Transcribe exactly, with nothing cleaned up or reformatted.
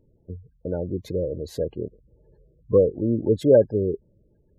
and I'll get to that in a second. But we, what you have to